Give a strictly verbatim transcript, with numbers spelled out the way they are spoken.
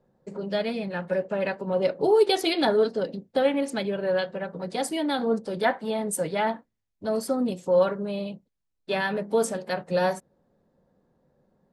secundaria y en la prepa era como de, uy, ya soy un adulto, y todavía no eres mayor de edad, pero era como, ya soy un adulto, ya pienso, ya no uso uniforme, ya me puedo saltar clases.